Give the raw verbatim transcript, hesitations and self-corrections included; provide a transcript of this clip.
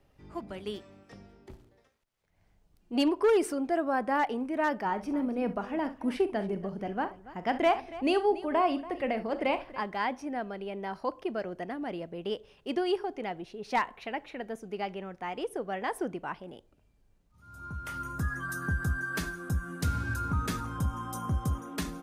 ಹುಬ್ಬಳ್ಳಿ. ನಿಮಗೂ ಈ ಸುಂದರವಾದ ಇಂದಿರಾ ಗಾಜಿನ ಮನೆ ಬಹಳ ಖುಷಿ ತಂದಿರಬಹುದಲ್ವಾ? ಹಾಗಾದ್ರೆ ನೀವು ಕೂಡ ಇತ್ತ ಕಡೆ ಹೋದ್ರೆ ಆ ಗಾಜಿನ ಮನೆಯನ್ನ ಹೊಕ್ಕಿ ಬರುವುದನ್ನ ಮರೆಯಬೇಡಿ. ಇದು ಈ ಹೊತ್ತಿನ ವಿಶೇಷ. ಕ್ಷಣ ಕ್ಷಣದ ಸುದ್ದಿಗಾಗಿ ನೋಡ್ತಾ ಇರಿ ಸುವರ್ಣ ಸುದ್ದಿವಾಹಿನಿ.